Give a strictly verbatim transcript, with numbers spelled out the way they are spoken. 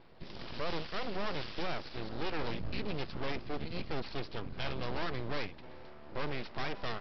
But an unwanted guest is literally eating its way through the ecosystem at an alarming rate. Burmese python